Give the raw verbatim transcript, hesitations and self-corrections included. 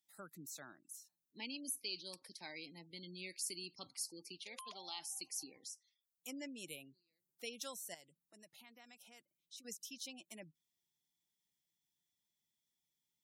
her concerns. My name is Tejal Katari, and I've been a New York City public school teacher for the last six years. In the meeting, Tejal said when the pandemic hit, she was teaching in a